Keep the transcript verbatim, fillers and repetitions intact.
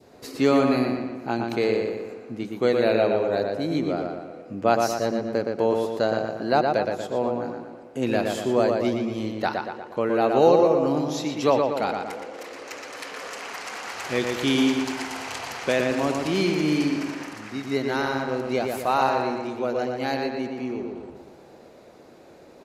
questione anche di quella lavorativa va sempre posta la persona e la sua dignità. Col lavoro non si gioca. E chi per motivi di denaro, di affari, di guadagnare di più,